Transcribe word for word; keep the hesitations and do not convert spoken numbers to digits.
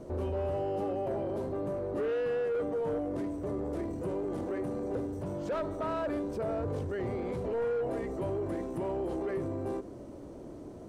Lord, we're glory, glory, glory. Somebody touch me, glory, glory, glory.